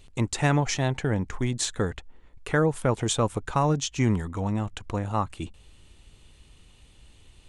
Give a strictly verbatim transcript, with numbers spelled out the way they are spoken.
In tam o' shanter and tweed skirt, Carol felt herself a college junior going out to play hockey.